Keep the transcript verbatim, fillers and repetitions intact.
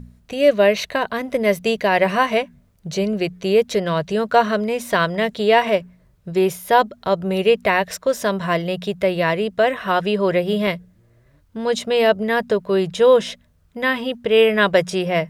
वित्तीय वर्ष का अंत नज़दीक आ रहा है, जिन वित्तीय चुनौतियों का हमने सामना किया है, वे सब अब मेरे टैक्स को संभालने की तैयारी पर हावी हो रही हैं। मुझ में अब न तो कोई जोश न ही प्रेरणा बची है।